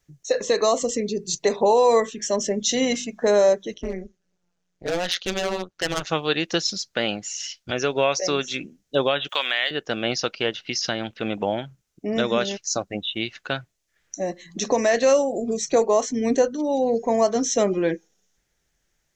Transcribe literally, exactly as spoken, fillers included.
Você gosta assim de, de terror, ficção científica? Que que Eu acho que meu tema favorito é suspense, mas eu gosto pensa? de, eu gosto de comédia também, só que é difícil sair um filme bom. Eu gosto de Uhum. ficção científica. É. De comédia, o- os que eu gosto muito é do com o Adam Sandler.